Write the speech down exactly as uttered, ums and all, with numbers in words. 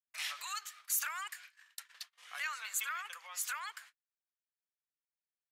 Good? Strong? Tell me, strong? Strong?